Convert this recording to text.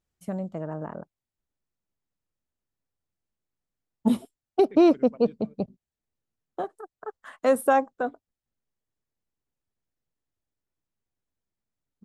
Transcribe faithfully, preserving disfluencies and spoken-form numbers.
integral a la. Exacto.